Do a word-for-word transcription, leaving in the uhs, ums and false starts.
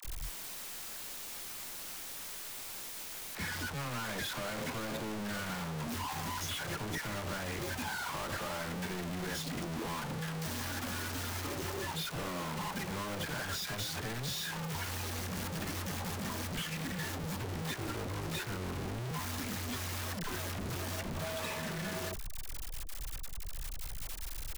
Alright, so I'm putting um, two terabyte hard drive to the U S B one. So, in order to access this, to go to